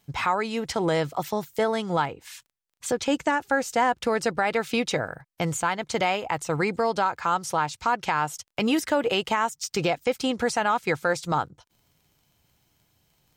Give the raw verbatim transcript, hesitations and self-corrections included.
empower you to live a fulfilling life. So take that first step towards a brighter future and sign up today at Cerebral.com slash podcast and use code ACAST to get fifteen percent off your first month.